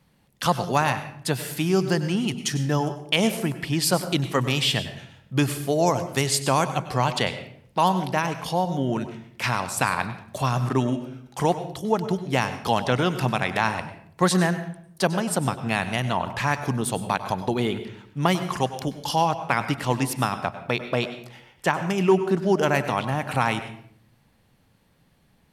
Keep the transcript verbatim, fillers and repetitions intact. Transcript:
เขาบอกว่าจะ feel the need to know every piece of information before they start a project ต้องได้ข้อมูลข่าวสารความรู้ครบถ้วนทุกอย่างก่อนจะเริ่มทำอะไรได้เพราะฉะนั้นจะไม่สมัครงานแน่นอนถ้าคุณสมบัติของตัวเองไม่ครบทุกข้อตามที่เขาลิสต์มาแบบเป๊ะๆจะไม่ลุกขึ้นพูดอะไรต่อหน้าใคร